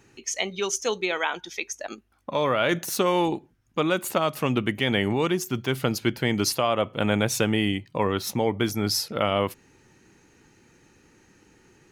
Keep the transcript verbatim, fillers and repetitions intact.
and you'll still be around to fix them. All right. So, but let's start from the beginning. What is the difference between the startup and an S M E or a small business? Uh...